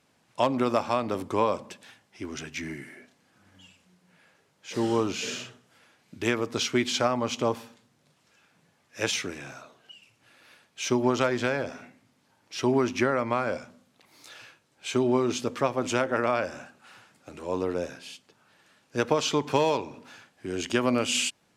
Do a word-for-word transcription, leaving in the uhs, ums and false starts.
under the hand of God, he was a Jew. So was David, the sweet psalmist of Israel. So was Isaiah. So was Jeremiah. So was the prophet Zechariah and all the rest. The Apostle Paul, who has given us